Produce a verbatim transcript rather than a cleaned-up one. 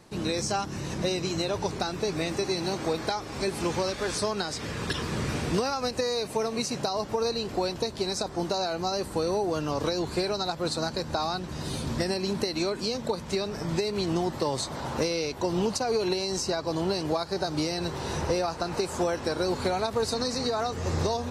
Ingresa eh, dinero constantemente teniendo en cuenta el flujo de personas. Nuevamente fueron visitados por delincuentes quienes a punta de arma de fuego, bueno, redujeron a las personas que estaban en el interior y en cuestión de minutos, eh, con mucha violencia, con un lenguaje también eh, bastante fuerte, redujeron a las personas y se llevaron dos